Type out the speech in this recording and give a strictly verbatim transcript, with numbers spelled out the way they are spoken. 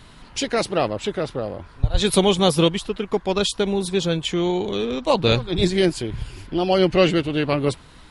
Przykra sprawa, przykra sprawa. Na razie co można zrobić, to tylko podać temu zwierzęciu wodę. No, nic więcej. Na moją prośbę tutaj pan gospodarz